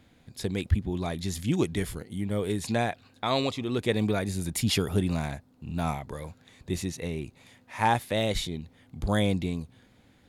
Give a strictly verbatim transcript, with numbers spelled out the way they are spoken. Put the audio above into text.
to make people like just view it different. You know, it's not, I don't want you to look at it and be like, this is a t-shirt hoodie line. Nah, bro. This is a high fashion branding